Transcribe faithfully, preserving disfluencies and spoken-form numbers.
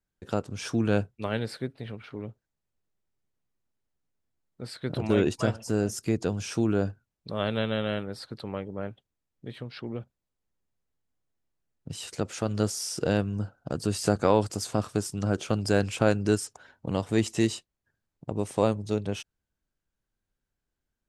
Gerade um Schule. Nein, es geht nicht um Schule. Es geht um Also ich allgemein. dachte, es geht um Schule. Nein, nein, nein, nein, es geht um allgemein. Nicht um Schule. Ich glaube schon, dass, ähm, also ich sag auch, dass Fachwissen halt schon sehr entscheidend ist und auch wichtig, aber vor allem so in der